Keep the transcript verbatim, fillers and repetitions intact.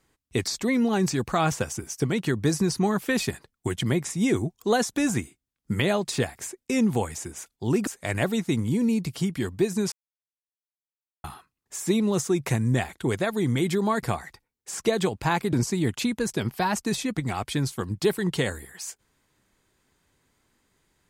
It streamlines your processes to make your business more efficient, which makes you less busy. Mail checks, invoices, leaks, and everything you need to keep your business. Seamlessly connect with every major Marquardt. Schedule, package, and see your cheapest and fastest shipping options from different carriers.